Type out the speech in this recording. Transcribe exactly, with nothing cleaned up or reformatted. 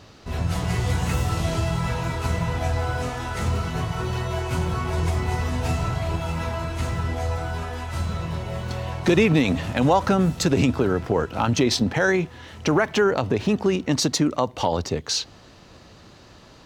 Good evening and welcome to the Hinckley Report. I'm Jason Perry, Director of the Hinckley Institute of Politics.